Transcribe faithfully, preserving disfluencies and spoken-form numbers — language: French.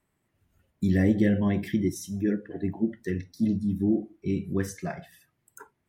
Il a également écrit des singles pour des groupes tels qu'Il Divo et Westlife.